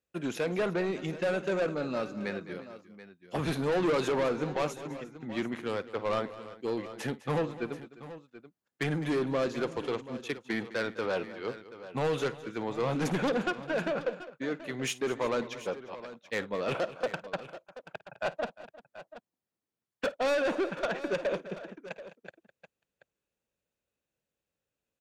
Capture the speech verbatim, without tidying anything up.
diyor. Sen gel beni internete vermen lazım beni diyor. Abi ne oluyor acaba dedim. Bastım gittim yirmi kilometre falan yol gittim. Ne oldu dedim. Ne oldu dedim. Benim diyor elma ağacıyla fotoğrafımı çek beni internete ver diyor. Ne olacak dedim o zaman dedim. Diyor ki müşteri falan çıkar elmalara. Aynen.